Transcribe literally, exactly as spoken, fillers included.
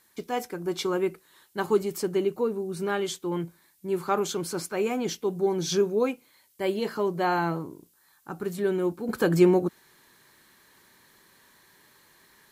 читать, когда человек находится далеко, и вы узнали, что он не в хорошем состоянии, чтобы он живой доехал до определенного пункта, где могут